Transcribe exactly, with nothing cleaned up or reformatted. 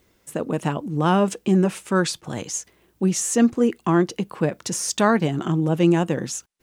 that without love in the first place, we simply aren't equipped to start in on loving others.